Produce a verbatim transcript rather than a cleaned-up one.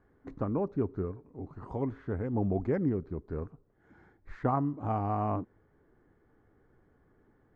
קטנות יותר, וככל שהן הומוגניות יותר, שם ה...